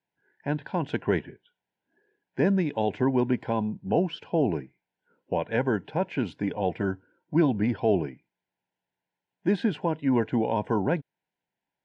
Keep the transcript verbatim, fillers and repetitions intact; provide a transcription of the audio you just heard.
and consecrate it. Then the altar will become most holy. Whatever touches the altar will be holy. This is what you are to offer regularly.